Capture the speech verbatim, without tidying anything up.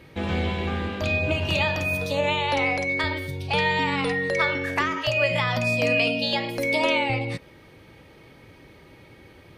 Mickey, I'm scared. I'm scared. I'm cracking without you, Mickey. I'm scared.